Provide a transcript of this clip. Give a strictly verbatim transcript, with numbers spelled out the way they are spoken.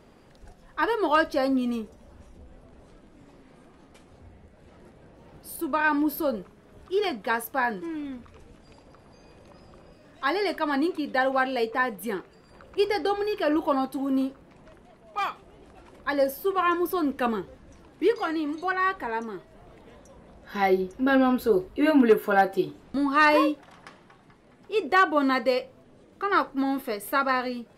Abe mo che nyini. Subara Muson. Il est Gaspard. Hmm. Allez les camarades qui darwar la ita dian. Il te Dominique lu kono tuguni. Ba. Allez Subara Muson kama. Bi koni mbola kalama. Hai, mbamamso, ibe mule folate. Mon hai. I dabonade. Kana kuma fait sabari.